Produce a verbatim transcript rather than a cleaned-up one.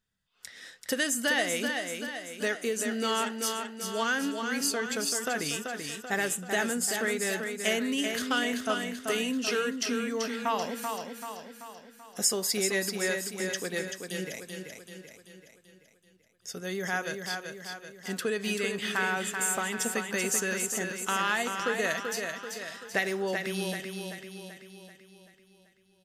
To this day, to this day there is there not, is not one, one research or study, study that has that demonstrated, demonstrated any, any kind, kind of danger to your to health, health associated, associated with, with intuitive, intuitive eating. eating. So there you have, so there it. You have it. Intuitive eating has a scientific, scientific basis, basis, and, and I predict, predict that it will, that be, it will be